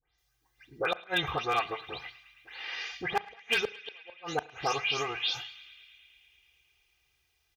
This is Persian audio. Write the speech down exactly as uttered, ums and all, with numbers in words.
بالاخره نمیخواد برم دکتر. میتونم بزرگ که بازم در تصرف شروع بشه.